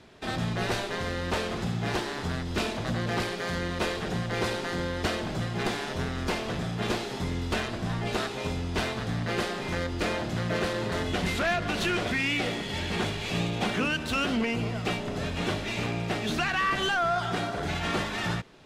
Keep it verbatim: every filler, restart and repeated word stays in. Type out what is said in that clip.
Said that you'd be good to me.